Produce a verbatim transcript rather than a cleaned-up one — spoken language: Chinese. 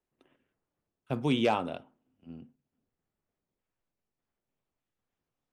很不一样的。嗯